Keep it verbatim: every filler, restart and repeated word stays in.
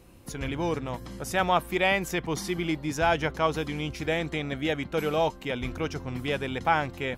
Livorno. Passiamo a Firenze, possibili disagi a causa di un incidente in via Vittorio Locchi all'incrocio con via delle Panche.